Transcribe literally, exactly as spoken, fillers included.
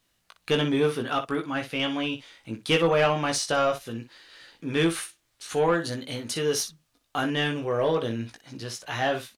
gonna move and uproot my family and give away all my stuff and move forwards and into this unknown world, and, and just I have